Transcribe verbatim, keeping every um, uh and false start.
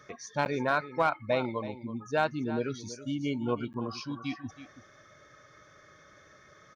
Per stare in acqua vengono utilizzati numerosi stili non riconosciuti ufficialmente.